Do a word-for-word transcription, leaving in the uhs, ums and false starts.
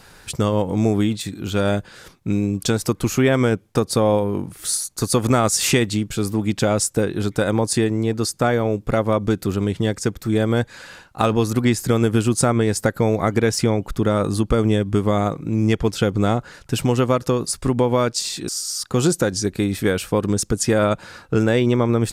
No, mówić, że mm, często tuszujemy to co, w, to, co w nas siedzi przez długi czas, te, że te emocje nie dostają prawa bytu, że my ich nie akceptujemy, albo z drugiej strony wyrzucamy je z taką agresją, która zupełnie bywa niepotrzebna. Też może warto spróbować skorzystać z jakiejś, wiesz, formy specjalnej. Nie mam na myśli